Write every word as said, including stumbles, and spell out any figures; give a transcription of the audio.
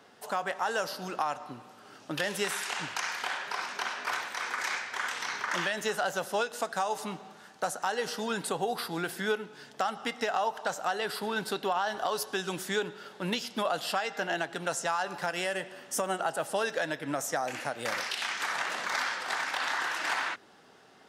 Aufgabe aller Schularten. Und wenn Sie es, und wenn Sie es als Erfolg verkaufen, dass alle Schulen zur Hochschule führen, dann bitte auch, dass alle Schulen zur dualen Ausbildung führen und nicht nur als Scheitern einer gymnasialen Karriere, sondern als Erfolg einer gymnasialen Karriere.